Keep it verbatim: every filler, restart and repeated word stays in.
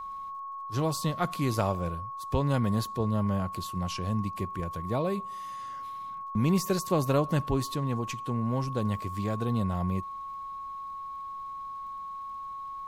Že vlastne, aký je záver? Spĺňame, nespĺňame, aké sú naše handicapy a tak ďalej. Ministerstvo a zdravotné poisťovne voči k tomu môžu dať nejaké vyjadrenie námiet.